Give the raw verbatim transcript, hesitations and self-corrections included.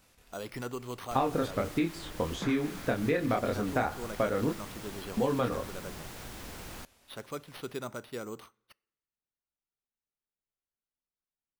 Altres partits, com C I U, també en va presentar, però en un molt menor. Chaque fois qu'il sautait d'un papier à l'autre,